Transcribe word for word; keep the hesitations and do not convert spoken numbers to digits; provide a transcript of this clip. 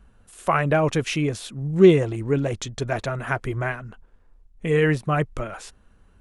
Find out if she is really related to that unhappy man. Here is my purse.